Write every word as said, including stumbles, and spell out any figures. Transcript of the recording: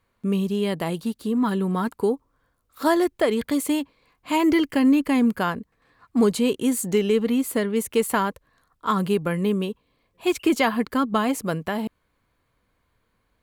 میری ادائیگی کی معلومات کو غلط طریقے سے ہینڈل کرنے کا امکان مجھے اس ڈیلیوری سروس کے ساتھ آگے بڑھنے میں ہچکچاہٹ کا باعث بنتا ہے۔